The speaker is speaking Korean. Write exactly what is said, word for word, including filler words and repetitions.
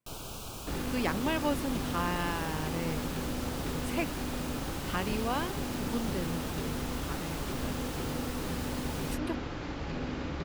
그 양말 벗은 발의 색, 다리와 구분되는 그 발의 충격